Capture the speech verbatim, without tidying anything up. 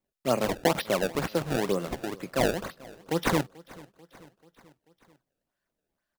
La resposta d'aquestes neurones corticals pot ser